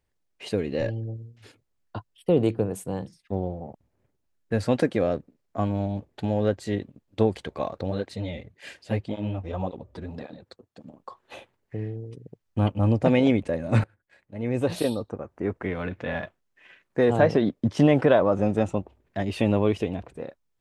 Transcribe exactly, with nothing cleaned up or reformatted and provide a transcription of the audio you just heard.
一人えで。ー、あ、一人で行くんですね。そう。で、その時は、あの、友達、同期とか友達に、最近なんか山登ってるんだよね、とか言ってもなんか、えー、な、何のためにみたいな。何目指してんのとかってよく言われて。で、最初はい。いちねんくらいは全然その、あ一緒に登る人いなくて。